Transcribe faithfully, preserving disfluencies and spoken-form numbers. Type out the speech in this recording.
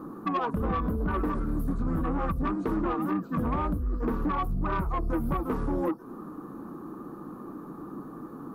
the motherboard.